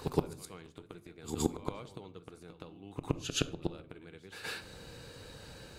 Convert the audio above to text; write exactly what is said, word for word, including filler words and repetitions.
declarações do presidente Rui Costa, onde apresenta lucros pela primeira vez.